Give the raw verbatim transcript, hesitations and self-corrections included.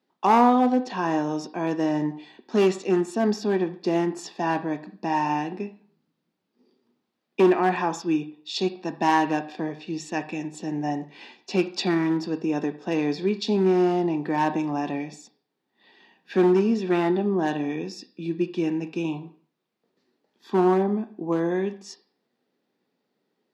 All the tiles are then placed in some sort of dense fabric bag. In our house, we shake the bag up for a few seconds and then take turns with the other players reaching in and grabbing letters. From these random letters, you begin the game. Form words